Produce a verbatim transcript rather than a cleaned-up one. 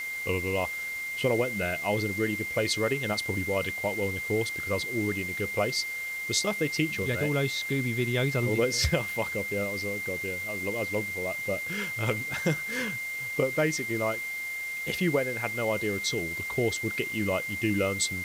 blah, blah, blah, blah. So when I went there, I was in a really good place already, and that's probably why I did quite well in the course, because I was already in a good place. The stuff they teach you on you there... You had all those Scooby videos. All those, oh, fuck off, yeah, that was, oh god, yeah, that was long, that was long before that, but... Um, but basically, like, if you went and had no idea at all, the course would get you, like, you do learn some